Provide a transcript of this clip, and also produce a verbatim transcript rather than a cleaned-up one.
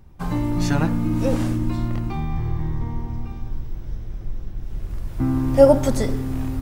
知らない？응. 배고프지?